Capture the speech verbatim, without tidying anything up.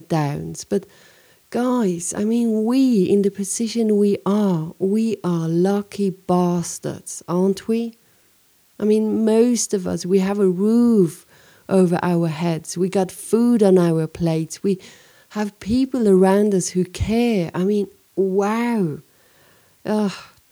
downs. But guys, I mean, we, in the position we are, we are lucky bastards, aren't we? I mean, most of us, we have a roof over our heads. We got food on our plates. We have people around us who care. I mean, wow. Ugh,